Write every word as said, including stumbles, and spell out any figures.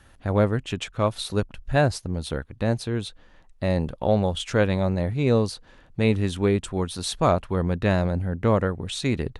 However, Chichikov slipped past the mazurka dancers, and, almost treading on their heels, made his way towards the spot where Madame and her daughter were seated.